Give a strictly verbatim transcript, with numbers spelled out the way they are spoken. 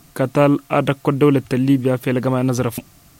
كتال أدك دولة ليبيا في لجماعة نظرف